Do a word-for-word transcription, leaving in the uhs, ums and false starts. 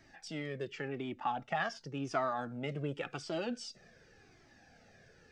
to the Trinity podcast. These are our midweek episodes.